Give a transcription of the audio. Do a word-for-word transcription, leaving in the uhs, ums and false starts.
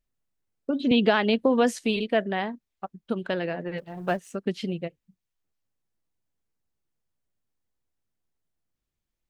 कुछ नहीं, गाने को बस फील करना है और ठुमका लगा देना है, बस कुछ नहीं करना।